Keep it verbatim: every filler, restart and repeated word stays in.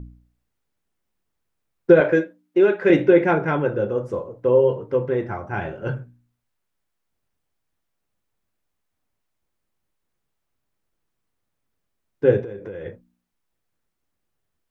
对啊，可因为可以对抗他们的都走都都被淘汰了。对对对，